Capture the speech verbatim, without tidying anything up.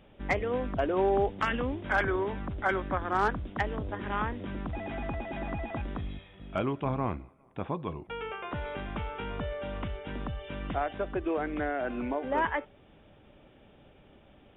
الو الو الو الو الو طهران الو طهران الو طهران تفضلوا. اعتقد ان الموقف لا أت...